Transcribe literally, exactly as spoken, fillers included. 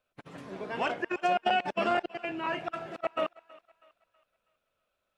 నాయకత్వం